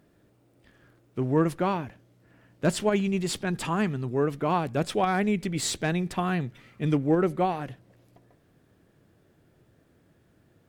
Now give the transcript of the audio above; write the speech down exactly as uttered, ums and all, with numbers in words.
The Word of God. That's why you need to spend time in the Word of God. That's why I need to be spending time in the Word of God.